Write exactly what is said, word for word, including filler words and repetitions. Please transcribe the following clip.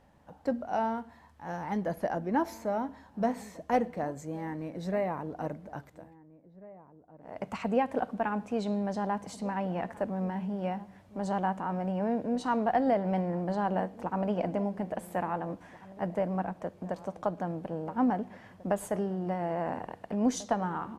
بتبقى عندها ثقة بنفسها بس أركز، يعني إجريها على الأرض أكثر. التحديات الأكبر عم تيجي من مجالات اجتماعية أكثر مما هي مجالات عملية. مش عم بقلل من المجالات العملية قد ممكن تأثر على قد المرأة بتقدر تتقدم بالعمل، بس المجتمع